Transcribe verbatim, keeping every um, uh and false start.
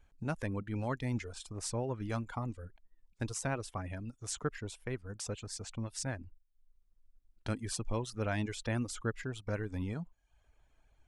Nothing would be more dangerous to the soul of a young convert than to satisfy him that the Scriptures favored such a system of sin. Don't you suppose that I understand the Scriptures better than you?